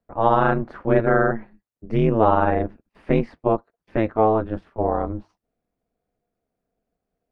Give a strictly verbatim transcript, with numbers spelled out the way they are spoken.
on Twitter, DLive, Facebook, Fakeologist forums,